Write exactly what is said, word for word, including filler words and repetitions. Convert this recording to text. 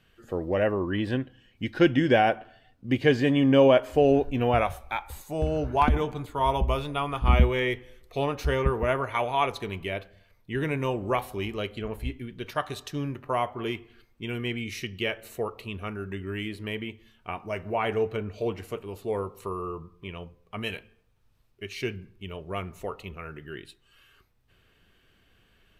for whatever reason, you could do that, because then you know at full, you know, at a at full wide open throttle, buzzing down the highway, pulling a trailer, whatever, how hot it's going to get, you're going to know roughly, like, you know, if you, the truck is tuned properly, you know, maybe you should get fourteen hundred degrees, maybe, uh, like wide open, hold your foot to the floor for, you know, a minute. It should, you know, run fourteen hundred degrees.